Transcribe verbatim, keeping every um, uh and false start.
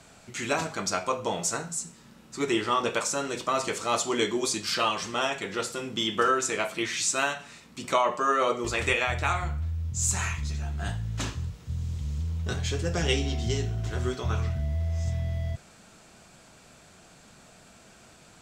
manipulable comme ça n'a pas de bon sens. C'est quoi, t'es le genre de personne là, qui pense que François Legault c'est du changement, que Justin Bieber c'est rafraîchissant, puis Carper a nos intérêts à cœur? Sacrément! Achète l'appareil, les billets, j'en veux ton argent.